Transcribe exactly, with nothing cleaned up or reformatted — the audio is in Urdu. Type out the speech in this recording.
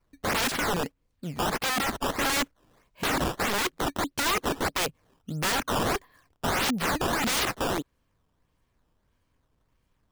بالکل